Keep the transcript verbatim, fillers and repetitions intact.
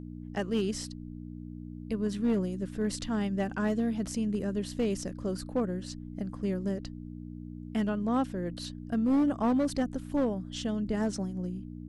At least, it was really the first time that either had seen the other's face at close quarters and clear lit. And on Lawford's, a moon almost at the full shone dazzlingly,